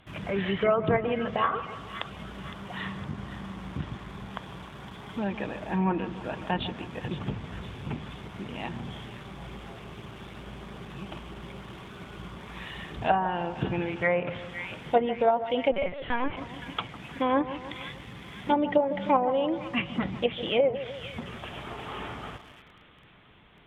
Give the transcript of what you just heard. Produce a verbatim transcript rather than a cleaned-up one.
Are you girls ready in the back? Look at it. I wonder if that, that should be good. Yeah. Uh, it's gonna be great. What do you girls think of this, huh? Huh? Mommy going calling? If she is.